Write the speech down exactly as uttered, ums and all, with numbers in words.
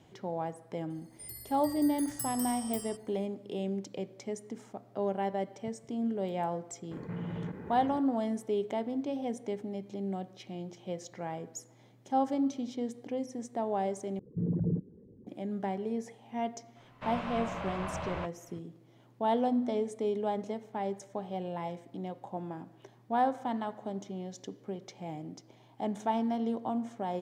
towards them. Kelvin and Fana have a plan aimed at testify, or rather testing loyalty. While on Wednesday, Kabinde has definitely not changed her stripes. Kelvin teaches three sister wives and, and Bali is hurt by her friend's jealousy. While on Thursday, Lwandle fights for her life in a coma, while Fana continues to pretend. And finally, on Friday,